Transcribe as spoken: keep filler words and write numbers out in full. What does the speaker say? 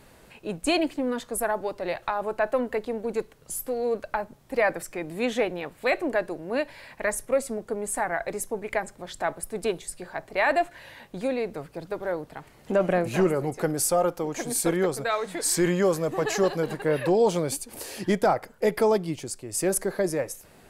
И денег немножко заработали, а вот о том, каким будет студотрядовское движение в этом году, мы расспросим у комиссара Республиканского штаба студенческих отрядов Юлии Довгер. Доброе утро. Доброе утро. Юлия, ну комиссар это очень комиссар серьезно, да, очень... серьезная, почетная такая должность. Итак, экологические, сельскохозяйство.